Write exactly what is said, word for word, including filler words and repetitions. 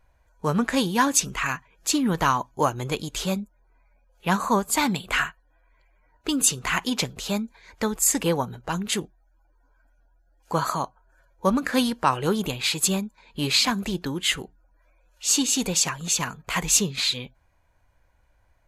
我们可以邀请他进入到我们的一天，然后赞美他，并请他一整天都赐给我们帮助。过后，我们可以保留一点时间与上帝独处，细细地想一想他的信实。